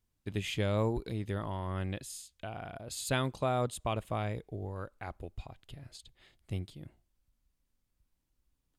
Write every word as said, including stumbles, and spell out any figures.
the show either on uh, SoundCloud, Spotify, or Apple Podcast. Thank you.